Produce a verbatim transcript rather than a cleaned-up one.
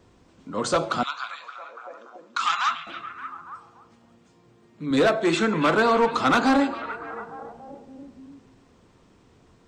Doctor साहब खाना खा रहे हैं। खाना? मेरा पेशेंट मर रहा है और वो खाना खा रहे हैं?